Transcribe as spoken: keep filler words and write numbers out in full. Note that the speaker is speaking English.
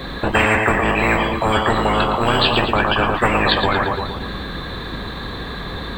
Chameleon Auto Mark one step from this world.